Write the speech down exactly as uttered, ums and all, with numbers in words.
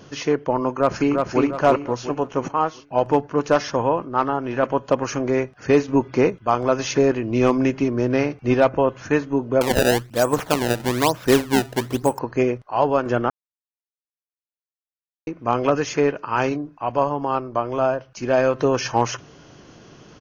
দেশে পর্নোগ্রাফি, পরীক্ষার প্রশ্নপত্র ফাঁস, অপপ্রচার সহ নানা নিরাপত্তা প্রসঙ্গে ফেসবুককে বাংলাদেশের নিয়ম নীতি মেনে নিরাপদ ফেসবুক ব্যবহারের ব্যবস্থা নেওয়ার জন্য ফেসবুক কর্তৃপক্ষকে আহ্বান জানান। বাংলাদেশের আইন আবহমান বাংলার চিরায়ত সংস্কৃতি